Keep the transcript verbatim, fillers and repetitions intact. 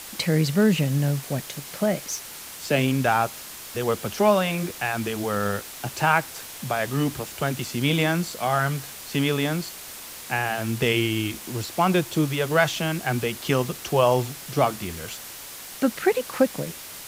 Terry's version of what took place. Saying that they were patrolling and they were attacked by a group of twenty civilians, armed civilians, and they responded to the aggression and they killed twelve drug dealers. But pretty quickly,